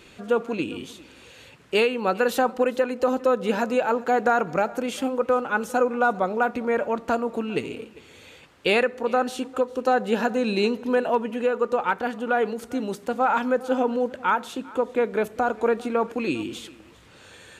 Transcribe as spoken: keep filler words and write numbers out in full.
Police. এই মাদ্রাসা পরিচালিত হতো জিহাদি আল কায়দার ভ্রাতৃ সংগঠন আনসারুল্লাহ বাংলা টিমের অর্থানুকূল্যে। এর প্রধান শিক্ষক তথা জিহাদি লিঙ্কম্যান অভিযোগে গত আঠাশ জুলাই মুফতি মুস্তাফা আহমেদ সহ মোট আট শিক্ষককে গ্রেফতার করেছিল পুলিশ।